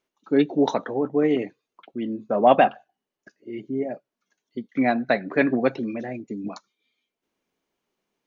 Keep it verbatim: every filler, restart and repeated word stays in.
เฮ้ยกูขอโทษเว้ยวินแบบว่าแบบไอ้เหี้ยอีกงานแต่งเพื่อนกูก็ทิ้งไม่ได้จริงๆว่ะ